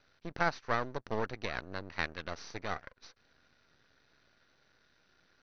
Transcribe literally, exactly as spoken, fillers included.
He passed round the port again, and handed us cigars.